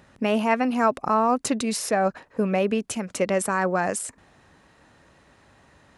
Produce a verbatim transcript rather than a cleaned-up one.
May heaven help all to do so who may be tempted as I was.